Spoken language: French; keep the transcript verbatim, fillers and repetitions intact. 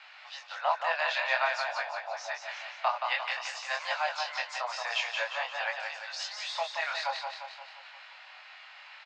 Fils de l'intérêt général sont récompensés. Barbier Christina Mirati, médecin au C H U d'Amiens et directrice de Simu Santé le centre.